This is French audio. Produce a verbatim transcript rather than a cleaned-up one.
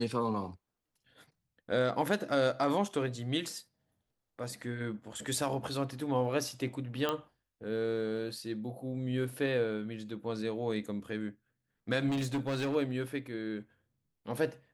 Les Finlandais. Euh, en fait, euh, avant, je t'aurais dit Mills, parce que pour ce que ça représente et tout, mais en vrai, si t'écoutes bien, euh, c'est beaucoup mieux fait, euh, Mills deux point zéro et comme prévu. Même Mills deux point zéro est mieux fait que. En fait,